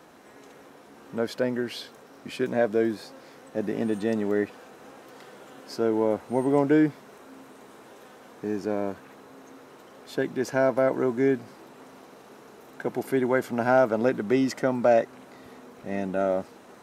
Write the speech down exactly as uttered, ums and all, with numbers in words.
No stingers. You shouldn't have those at the end of January. So uh, what we're going to do is uh, shake this hive out real good, a couple feet away from the hive, and let the bees come back. And uh,